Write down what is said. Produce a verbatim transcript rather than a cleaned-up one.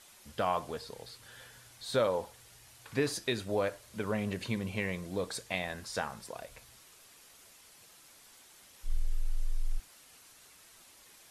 dog whistles. So this is what the range of human hearing looks and sounds like.